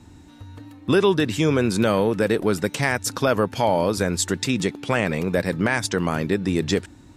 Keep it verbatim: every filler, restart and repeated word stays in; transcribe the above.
Little did humans know that it was the cat's clever paws and strategic planning that had masterminded the Egyptians.